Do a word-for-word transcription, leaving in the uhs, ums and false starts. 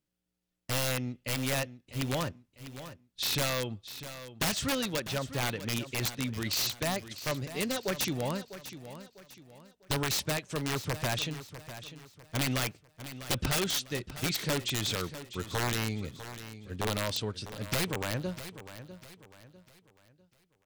And and yet he won. He won. So so that's really what jumped out at me is the respect from. Isn't that what you want? What you want? What you want? The respect from your profession. I mean, like the post that these coaches are recruiting and they're doing all sorts of things. Dave Aranda.